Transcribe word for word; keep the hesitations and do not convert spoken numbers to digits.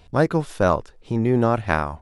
Michael felt, he knew not how,